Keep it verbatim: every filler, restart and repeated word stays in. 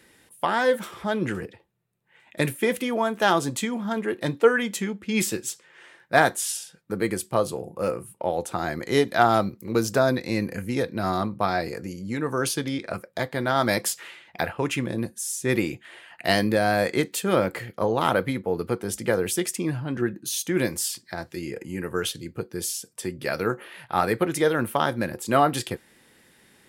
five hundred fifty-one thousand two hundred thirty-two pieces. That's the biggest puzzle of all time. It um, was done in Vietnam by the University of Economics at Ho Chi Minh City. And uh, it took a lot of people to put this together. sixteen hundred students at the university put this together. Uh, they put it together in five minutes. No, I'm just kidding.